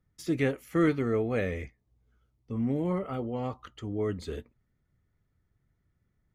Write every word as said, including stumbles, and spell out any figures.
to get further away, the more I walk towards it.